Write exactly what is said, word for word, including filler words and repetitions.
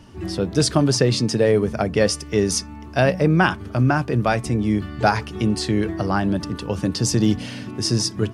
So this conversation today with our guest is a, a map, a map inviting you back into alignment, into authenticity. This is